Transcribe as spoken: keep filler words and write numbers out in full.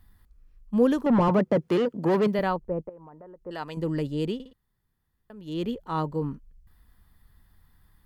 முலுகு மாவட்டத்தில் கோவிந்தராவ்பேட்டை மண்டலத்தில் அமைந்துள்ள ஏரி ஏரி ஆகும்.